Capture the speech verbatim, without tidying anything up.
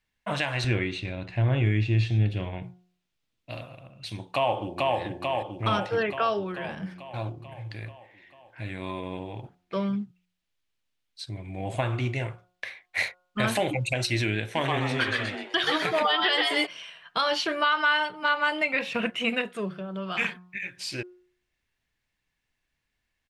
好像还是有一些啊，台湾有一些是那种呃什么告五告五告五啊，对，告五人，告五人，对，还有东什么魔幻力量，哎，啊，凤凰传奇是不是？凤凰传奇是不是？凤凰传奇，哦，是妈妈妈妈那个时候听的组合的吧？是